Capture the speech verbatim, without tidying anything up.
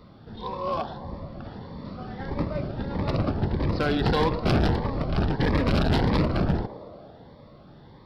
So you sold?